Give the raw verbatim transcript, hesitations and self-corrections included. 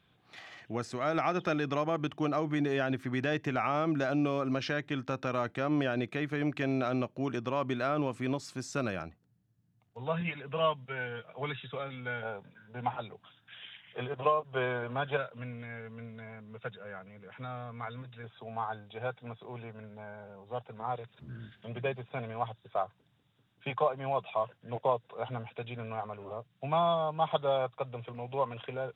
والسؤال عادة الإضرابات بتكون أو يعني في بداية العام لأنه المشاكل تتراكم، يعني كيف يمكن أن نقول إضراب الآن وفي نصف السنة؟ يعني والله الإضراب أول شيء سؤال بمحله. الإضراب ما جاء من من مفاجأة، يعني احنا مع المجلس ومع الجهات المسؤولة من وزارة المعارف من بداية السنة من واحد تسعة في قائمة واضحة نقاط احنا محتاجين انه يعملوها، وما ما حدا تقدم في الموضوع من خلال